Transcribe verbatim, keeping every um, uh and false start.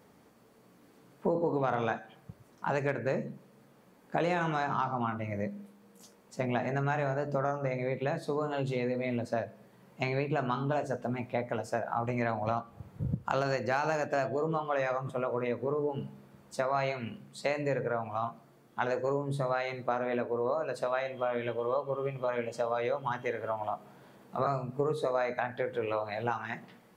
பூப்புக்கு வரலை, அதுக்கடுத்து கல்யாணம் ஆக மாட்டேங்குது சரிங்களா. இந்த மாதிரி வந்து தொடர்ந்து எங்கள் வீட்டில் சுப நிகழ்ச்சி எதுவுமே இல்லை சார், எங்கள் வீட்டில் மங்கள சத்தமே கேட்கல சார் அப்படிங்கிறவங்களும், அல்லது ஜாதகத்தில் குருமங்கள யோகம் சொல்லக்கூடிய குருவும் செவ்வாயும் சேர்ந்து இருக்கிறவங்களும், அல்லது குருவும் செவ்வாயின் பார்வையில் குருவோ இல்லை செவ்வாயின் பார்வையில் குருவோ குருவின் பார்வையில் செவ்வாயோ மாற்றி இருக்கிறவங்களும், அப்போ குரு செவ்வாய் கனெக்டிவிட்டி உள்ளவங்க எல்லாமே